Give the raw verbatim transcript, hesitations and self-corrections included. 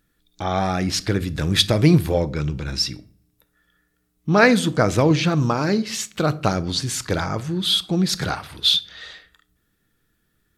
A escravidão estava em voga no Brasil. Mas o casal jamais tratava os escravos como escravos.